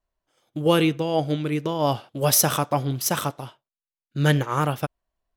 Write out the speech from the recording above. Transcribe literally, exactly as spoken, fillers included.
ورضاهم رضاه وسخطهم سخطه. من عرف